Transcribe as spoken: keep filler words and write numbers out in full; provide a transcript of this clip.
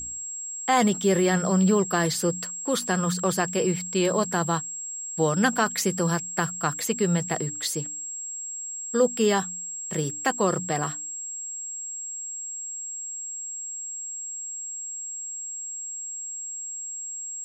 Äänikirjan on julkaissut kustannusosakeyhtiö Otava vuonna kaksituhattakaksikymmentäyksi. Lukija Riitta Korpela.